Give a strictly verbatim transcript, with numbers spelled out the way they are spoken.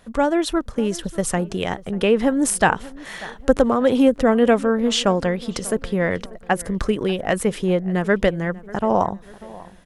The brothers were pleased with this idea and gave him the stuff, but the moment he had thrown it over his shoulder, he disappeared as completely as if he had never been there at all.